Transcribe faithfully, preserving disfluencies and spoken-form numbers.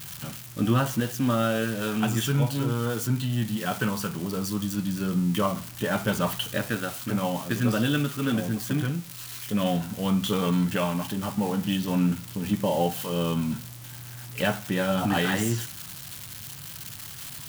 Ja. Und du hast letztes Mal ähm, also gesprochen... Es sind, äh, es sind die, die Erdbeeren aus der Dose, also so diese, diese, ja, der Erdbeersaft. Erdbeersaft, ne? Genau. Bisschen also Vanille mit drin, ein bisschen Zimt. Genau, und ähm, ja, nachdem hat man irgendwie so ein, so ein Hieper auf ähm, Erdbeereis.